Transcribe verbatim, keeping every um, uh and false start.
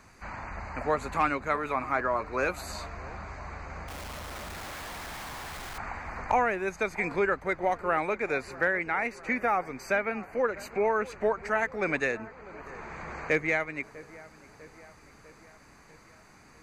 Of course, the tonneau covers on hydraulic lifts. Alright, this does conclude our quick walk around look at this very nice two thousand seven Ford Explorer Sport Track Limited. If you have any